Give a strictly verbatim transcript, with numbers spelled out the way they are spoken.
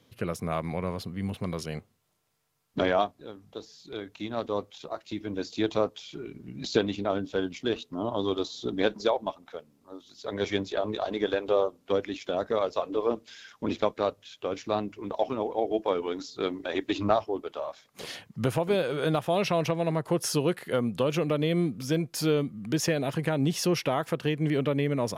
gelassen haben, oder was? Wie muss man das sehen? Naja, dass China dort aktiv investiert hat, ist ja nicht in allen Fällen schlecht. Ne? Also das, wir hätten sie auch machen können. Also es engagieren sich einige Länder deutlich stärker als andere. Und ich glaube, da hat Deutschland und auch in Europa übrigens erheblichen Nachholbedarf. Bevor wir nach vorne schauen, schauen wir noch mal kurz zurück. Deutsche Unternehmen sind bisher in Afrika nicht so stark vertreten wie Unternehmen aus